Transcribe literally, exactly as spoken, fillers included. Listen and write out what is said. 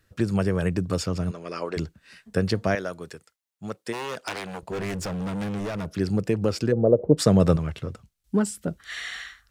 Please माझ्या व्हॅनिटीत बसायला सांग ना, मला आवडेल. त्यांचे पाय लागू होते. मग ते "अरे नको रे, जमणार नाही, या ना प्लीज." मग ते बसले. मला खूप समाधान वाटलं होतं. मस्त.